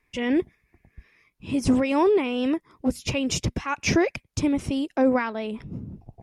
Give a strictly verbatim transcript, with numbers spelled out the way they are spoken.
His real name was changed to Patrick Timothy O'Ralley.